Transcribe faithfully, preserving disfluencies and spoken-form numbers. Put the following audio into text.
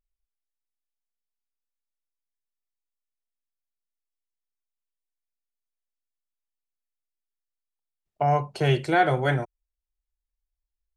Ok, claro, bueno.